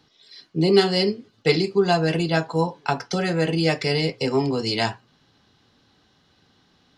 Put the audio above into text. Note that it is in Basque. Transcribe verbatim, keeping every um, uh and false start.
Dena den, pelikula berrirako aktore berriak ere egongo dira.